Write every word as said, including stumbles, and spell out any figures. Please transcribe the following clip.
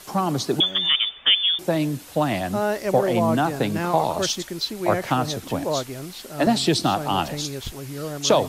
promise that we thing plan uh, for a nothing now, cost of course, you can see we or consequence. Logins, um, and that's just not honest. Here, so